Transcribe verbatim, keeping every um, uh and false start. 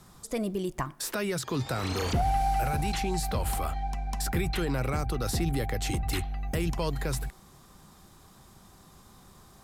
Sostenibilità. Stai ascoltando Radici in Stoffa, scritto e narrato da Silvia Cacitti. È il podcast